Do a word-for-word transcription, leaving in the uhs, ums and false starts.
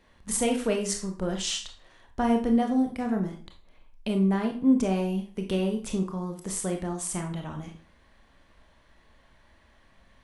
The safe ways were bushed by a benevolent government, and night and day the gay tinkle of the sleigh bells sounded on it.